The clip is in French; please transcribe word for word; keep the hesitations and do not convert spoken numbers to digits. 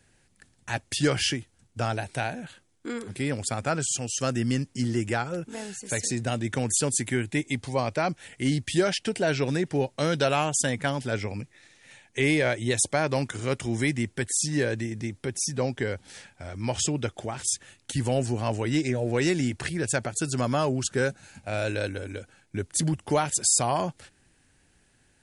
à piocher dans la terre. Mm. OK, on s'entend, là, ce sont souvent des mines illégales. Ben oui, c'est fait ça. Que c'est dans des conditions de sécurité épouvantables. Et ils piochent toute la journée pour un dollar cinquante la journée. Et euh, ils espèrent donc retrouver des petits, euh, des, des petits donc euh, euh, morceaux de quartz qui vont vous renvoyer. Et on voyait les prix là, à partir du moment où ce que euh, le, le, le, le petit bout de quartz sort.